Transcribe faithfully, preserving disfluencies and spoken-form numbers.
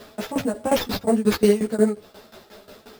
La France n'a pas suspendu parce qu'il y a eu quand même